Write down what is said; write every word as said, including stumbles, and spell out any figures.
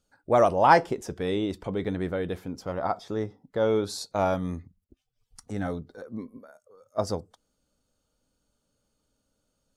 Where I'd like it to be is probably going to be very different to where it actually goes. Um, you know, as I'll